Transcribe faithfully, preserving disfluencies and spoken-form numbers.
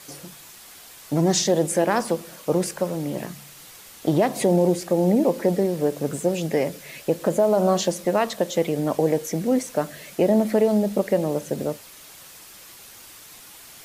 Вона ширить заразу руського міра. І я цьому руському міру кидаю виклик завжди. Як казала наша співачка чарівна Оля Цибульська, Ірина Фаріон не прокинулася два